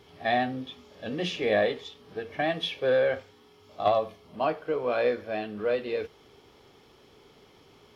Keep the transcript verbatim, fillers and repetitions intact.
and initiate the transfer of microwave and radio